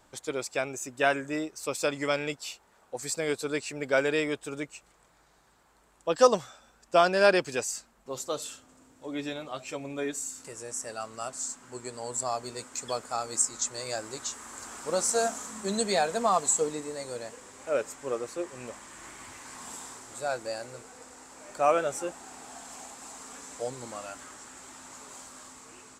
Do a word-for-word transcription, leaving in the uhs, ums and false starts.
gösteriyoruz. Kendisi geldi. Sosyal güvenlik ofisine götürdük. Şimdi galeriye götürdük. Bakalım daha neler yapacağız. Dostlar, o gecenin akşamındayız. Herkese selamlar. Bugün Oğuz abiyle Küba kahvesi içmeye geldik. Burası ünlü bir yer değil mi abi söylediğine göre? Evet, burası ünlü. Güzel, beğendim. Kahve nasıl? on numara.